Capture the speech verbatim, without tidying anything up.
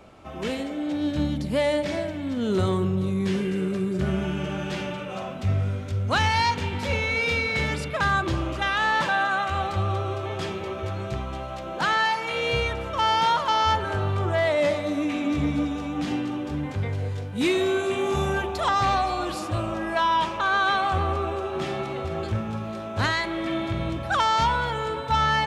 Will tell on you when tears come down like fallen rain. You toss around and call my